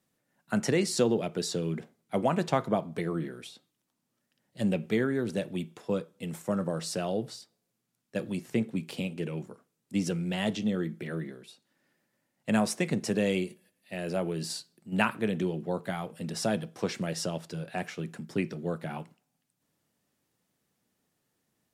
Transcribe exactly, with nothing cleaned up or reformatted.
On today's solo episode, I want to talk about barriers and the barriers that we put in front of ourselves that we think we can't get over, these imaginary barriers. And I was thinking today, as I was not going to do a workout and decided to push myself to actually complete the workout,